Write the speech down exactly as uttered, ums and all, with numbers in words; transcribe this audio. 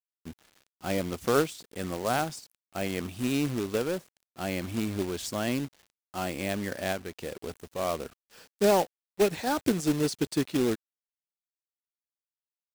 I am the first and the last. I am he who liveth. I am he who was slain. I am your advocate with the Father. Now, what happens in this particular